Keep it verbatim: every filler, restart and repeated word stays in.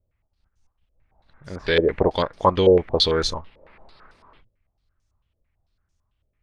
En serio, pero cu- ¿cuándo pasó eso?